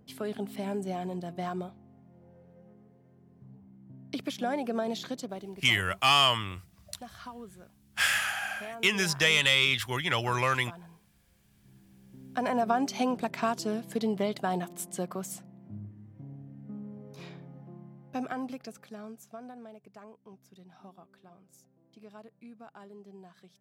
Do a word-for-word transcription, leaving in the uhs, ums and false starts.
sich vor ihren Fernsehern in der Wärme. Ich beschleunige meine Schritte bei dem Gedanken. Here, um, nach Hause. In this day and age where, you know, we're learning. An einer Wand hängen Plakate für den Weltweihnachtszirkus. Beim Anblick des Clowns wandern meine Gedanken zu den Horrorclowns, die gerade überall in den Nachrichten